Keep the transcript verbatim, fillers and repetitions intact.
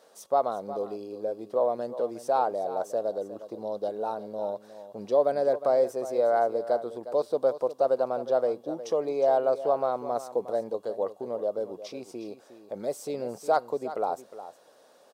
Spavandoli, il ritrovamento risale alla sera dell'ultimo dell'anno. Un giovane del paese si era recato sul posto per portare da mangiare ai cuccioli e alla sua mamma, scoprendo che qualcuno li aveva uccisi e messi in un sacco di plastica.